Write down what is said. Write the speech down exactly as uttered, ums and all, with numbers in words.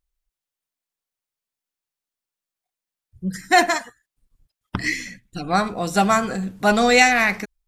Tamam, o zaman bana uyar arkadaş.